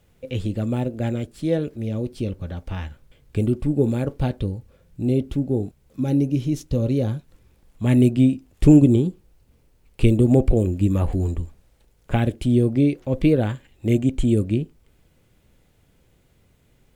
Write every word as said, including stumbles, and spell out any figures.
e higa mar gana achiel mia auchiel kod apar. Kendo tugo mar pato ne tugo manigi historia, manigi tungni kendo mopong' gi mahundu. Kar tiyo gi opira ne gitiyo gi